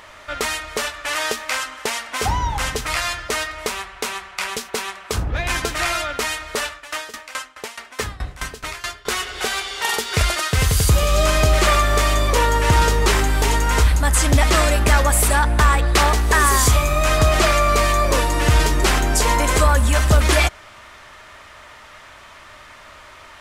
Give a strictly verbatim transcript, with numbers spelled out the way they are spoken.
마침내 우리가 왔어 I O I